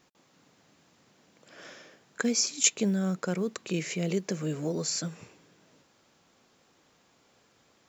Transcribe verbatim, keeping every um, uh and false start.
косички на короткие фиолетовые волосы